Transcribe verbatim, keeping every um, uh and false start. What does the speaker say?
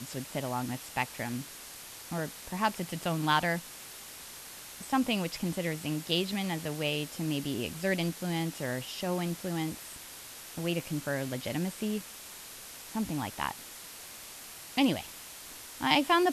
would fit along this spectrum. Or perhaps it's its own ladder. Something which considers engagement as a way to maybe exert influence or show influence, a way to confer legitimacy, something like that. Anyway, I found the